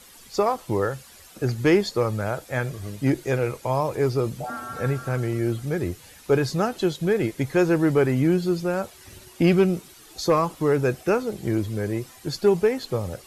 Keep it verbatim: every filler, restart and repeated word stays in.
software is based on that, and mm-hmm. you and it all is a anytime you use MIDI. But it's not just MIDI, because everybody uses that. Even software that doesn't use MIDI is still based on it.